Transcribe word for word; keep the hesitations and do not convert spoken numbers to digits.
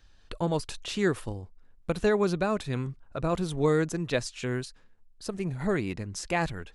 almost cheerful, but there was about him, about his words and gestures, something hurried and scattered.